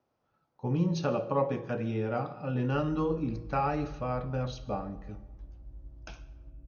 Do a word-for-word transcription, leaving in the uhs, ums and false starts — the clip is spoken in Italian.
Comincia la propria carriera allenando il Thai Farmers Bank.